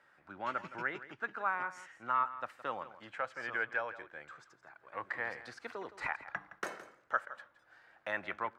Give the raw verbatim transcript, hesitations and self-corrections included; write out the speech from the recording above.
We want to break the glass, not the filament. You trust me so to do a delicate thing? Twist it that way. Okay. Just give it a little tap. Perfect. And you broke